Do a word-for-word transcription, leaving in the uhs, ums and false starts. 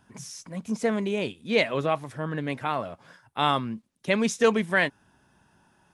It's nineteen seventy-eight. Yeah, it was off of Herman and Mink Hollow. Um, can we still be friends?